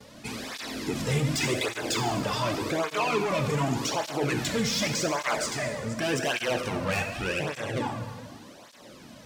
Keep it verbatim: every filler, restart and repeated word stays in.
If they'd taken the time to hide the guy, I would have been on top of him in two shakes of a rat's tail. This guy's gotta get off the rat play.